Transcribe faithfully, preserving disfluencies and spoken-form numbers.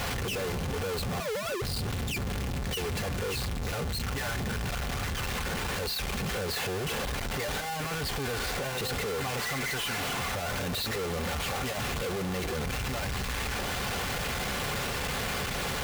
Were those, were those modifieds to protect those cubs? Yeah. As, as food? Yeah, uh, not as food, as, uh, just kill. Not as competition. Right, and just kill them. Yeah. They wouldn't eat them. Right.